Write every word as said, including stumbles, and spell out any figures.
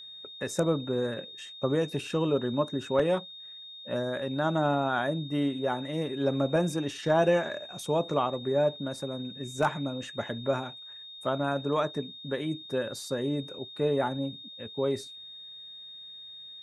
السبب آه، طبيعة الشغل الريموتلي شوية. آه، ان انا عندي يعني ايه لما بنزل الشارع اصوات العربيات مثلا الزحمة مش بحبها. فانا دلوقتي بقيت الصعيد اوكي يعني كويس.